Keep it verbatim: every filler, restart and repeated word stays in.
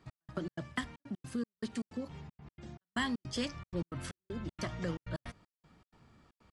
thuận hợp tác địa phương với Trung Quốc. Ba người chết gồm một phụ nữ bị chặt đầu ở